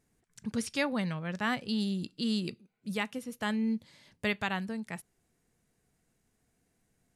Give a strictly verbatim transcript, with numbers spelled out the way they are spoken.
pues qué bueno, ¿verdad? Y, y ya que se están preparando en casa,